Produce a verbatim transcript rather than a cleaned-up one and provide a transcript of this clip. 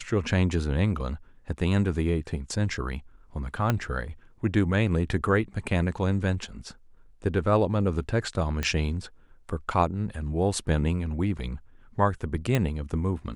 Industrial changes in England at the end of the eighteenth century, on the contrary, were due mainly to great mechanical inventions. The development of the textile machines for cotton and wool spinning and weaving marked the beginning of the movement.